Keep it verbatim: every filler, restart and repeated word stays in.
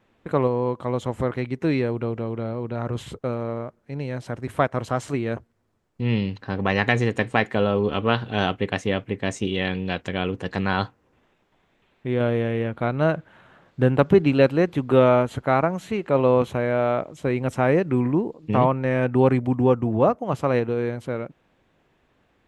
Tapi kalau kalau software kayak gitu ya udah udah udah udah harus eh, ini ya certified harus asli ya. Hmm, kebanyakan sih certified kalau apa eh, aplikasi-aplikasi yang nggak terlalu terkenal. Iya iya iya karena dan tapi dilihat-lihat juga sekarang sih kalau saya seingat saya dulu Hmm? tahunnya dua ribu dua puluh dua aku nggak salah ya do- yang saya